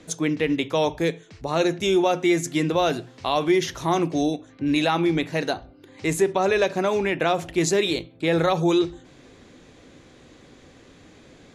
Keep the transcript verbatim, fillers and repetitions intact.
Quinton de Kock Bharatiya Yuva तेज गेंदबाज आवेश खान को नीलामी में खरीदा। इससे पहले लखनऊ ने ड्राफ्ट के जरिए के एल राहुल